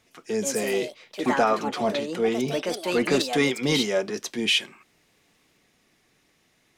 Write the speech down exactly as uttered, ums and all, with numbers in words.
is a twenty twenty-three Wake Street Media distribution.